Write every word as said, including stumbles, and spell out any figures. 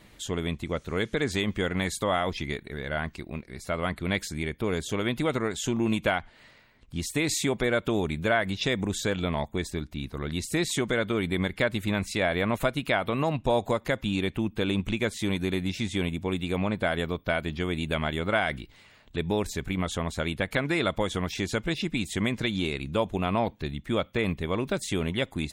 Sole ventiquattro Ore. Per esempio Ernesto Auci, che era anche un, è stato anche un ex direttore del Sole ventiquattro Ore, sull'unità. Gli stessi operatori, Draghi c'è, Bruxelles no, questo è il titolo. Gli stessi operatori dei mercati finanziari hanno faticato non poco a capire tutte le implicazioni delle decisioni di politica monetaria adottate giovedì da Mario Draghi. Le borse prima sono salite a candela, poi sono scese a precipizio, mentre ieri, dopo una notte di più attente valutazioni, gli acquisti